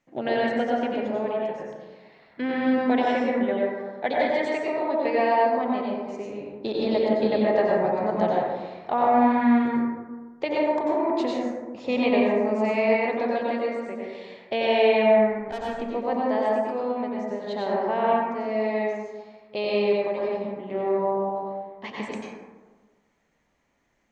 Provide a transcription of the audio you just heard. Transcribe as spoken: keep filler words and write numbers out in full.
Uno de mis pasatiempos favoritos. Mm, por ejemplo, ahorita ya estoy como muy pegada como a Netflix y, y, y la, y la plataforma como tal. Um, tengo como muchos géneros, no sé, de pronto cuál te guste. Eh, así tipo fantástico, me gusta Shadowhunters, eh, por ejemplo, ay, ¿qué es?